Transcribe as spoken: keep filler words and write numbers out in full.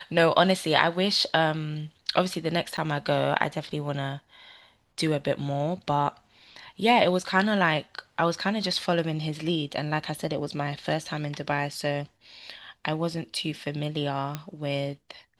No, honestly, I wish um obviously the next time I go, I definitely wanna do a bit more, but yeah, it was kind of like I was kind of just following his lead, and like I said, it was my first time in Dubai, so I wasn't too familiar with.